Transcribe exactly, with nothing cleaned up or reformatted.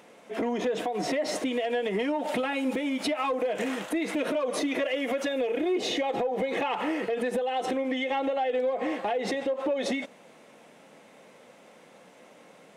Cruises van zestien en een heel klein beetje ouder. Het is de grootzieger Everts en Richard Hovinga. En het is de laatstgenoemde hier aan de leiding hoor. Hij zit op positie.